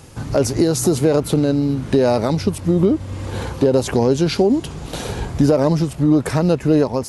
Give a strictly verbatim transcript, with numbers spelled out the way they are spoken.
Als erstes wäre zu nennen der Rammschutzbügel, der das Gehäuse schont. Dieser Rammschutzbügel kann natürlich auch als